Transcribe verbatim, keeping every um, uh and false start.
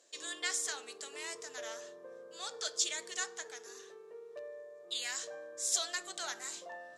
自分らしさを認め合えたならもっと気楽だったかな。いや、そんなことはない。